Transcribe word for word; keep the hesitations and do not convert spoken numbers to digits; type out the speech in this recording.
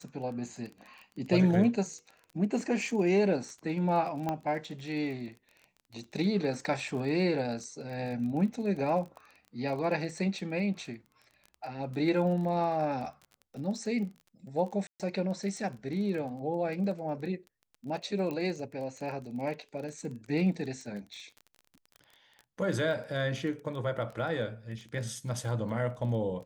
pelo A B C. E tem muitas, muitas cachoeiras, tem uma, uma parte de, de trilhas, cachoeiras, é muito legal. E agora, recentemente, abriram uma. Eu não sei, vou confessar que eu não sei se abriram ou ainda vão abrir uma tirolesa pela Serra do Mar que parece ser bem interessante. Pois é, a gente quando vai para a praia, a gente pensa na Serra do Mar como